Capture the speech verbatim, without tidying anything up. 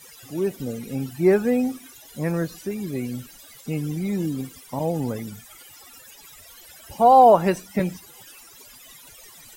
with me in giving and receiving in you only. Paul has con-